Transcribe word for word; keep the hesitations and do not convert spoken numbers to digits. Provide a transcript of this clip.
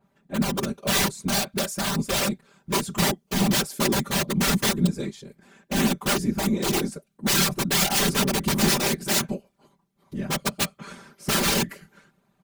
And I'll be like, oh, snap, that sounds like this group in West Philly called the Move Organization. And the crazy thing is, right off the bat, I was able to give you another example. Yeah. So, like,